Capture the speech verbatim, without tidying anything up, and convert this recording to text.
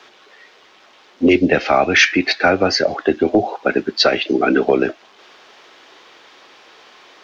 Neben der Farbe spielt teilweise auch der Geruch bei der Bezeichnung eine Rolle.